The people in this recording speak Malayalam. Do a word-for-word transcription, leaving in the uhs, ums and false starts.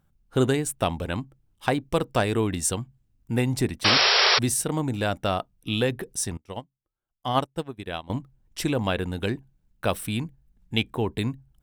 ഹൃദയസ്തംഭനം, ഹൈപ്പർതൈറോയിഡിസം, നെഞ്ചെരിച്ചിൽ, വിശ്രമമില്ലാത്ത ലെഗ് സിൻഡ്രോം, ആർത്തവവിരാമം, ചില മരുന്നുകൾ, കഫീൻ, നിക്കോട്ടിൻ